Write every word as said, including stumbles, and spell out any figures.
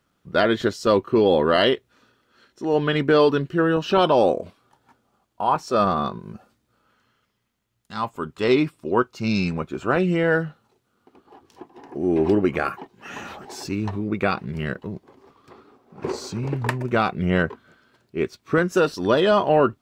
That is just so cool, right? It's a little mini build Imperial shuttle. Awesome. Now for day fourteen, which is right here. Ooh, who do we got? Let's see who we got in here. Ooh. Let's see who we got in here. It's Princess Leia